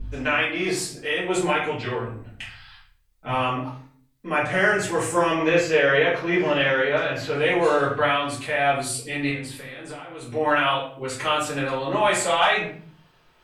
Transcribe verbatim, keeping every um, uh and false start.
the nineties, it was Michael Jordan. Um, my parents were from this area, Cleveland area, and so they were Browns, Cavs, Indians fans. I was born out Wisconsin and Illinois, so I